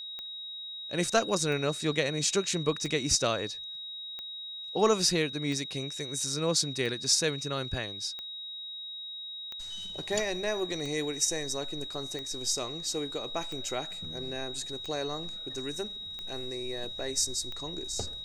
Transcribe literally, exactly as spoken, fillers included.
And if that wasn't enough, you'll get an instruction book to get you started. All of us here at the Music King think this is an awesome deal at just seventy-nine pounds. Okay, and now we're going to hear what it sounds like in the context of a song. So we've got a backing track, and uh, I'm just going to play along with the rhythm and the uh, bass and some congas.